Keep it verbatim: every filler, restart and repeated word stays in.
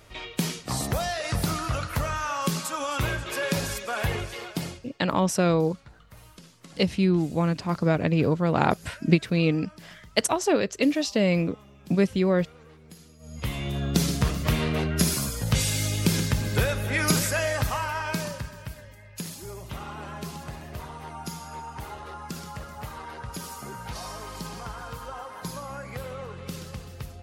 And also, if you want to talk about any overlap between, it's also, it's interesting with your